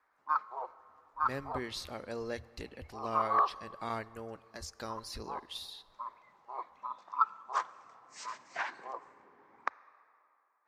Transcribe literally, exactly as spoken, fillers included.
Members are elected at large and are known as councillors.